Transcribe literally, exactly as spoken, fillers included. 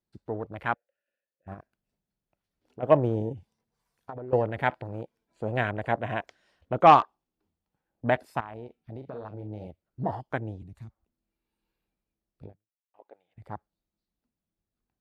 ฟรูทนะครับนะแล้วก็มีอาบาโลนนะครับตรงนี้สวยงามนะครับนะฮะแล้วก็แบ็กไซด์อันนี้เป็นลามิเนตมอฮอกกานีนะครับมอฮอกกานีนะครับ